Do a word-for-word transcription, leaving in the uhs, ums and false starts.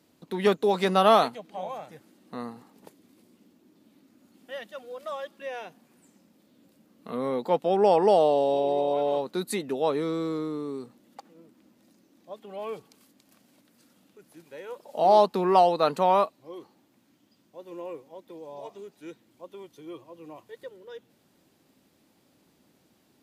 tụi giờ tua kia đó đó ờ có bao lò lò tôi chỉ được rồi ờ tụi lâu đàn cho ở tụi nó ở tụi ở tụi chữ ở tụi chữ ở tụi nó